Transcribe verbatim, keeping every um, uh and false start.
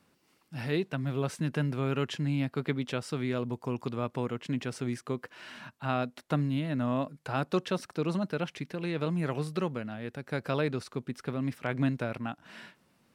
Hej, tam je vlastne ten dvojročný ako keby časový alebo koľko dva polročný časový skok a to tam nie je. No. Táto časť, ktorú sme teraz čítali, je veľmi rozdrobená, je taká kaleidoskopická, veľmi fragmentárna.